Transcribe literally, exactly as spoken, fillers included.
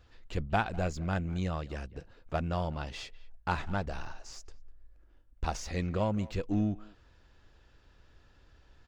که بعد از من می آید و نامش احمد است. پس هنگامی که او